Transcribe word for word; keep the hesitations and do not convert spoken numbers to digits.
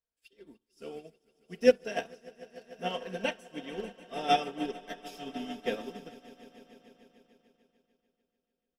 Phew. So we did that. Now in the next video, uh, we'll actually get a little bit